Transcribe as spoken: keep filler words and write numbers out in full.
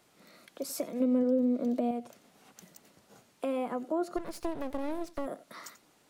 just sitting in my room in bed. Uh, I'll go going to start my gran's, but